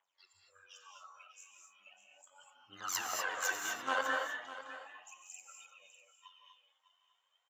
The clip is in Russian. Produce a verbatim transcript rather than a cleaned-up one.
Называется «Не надо».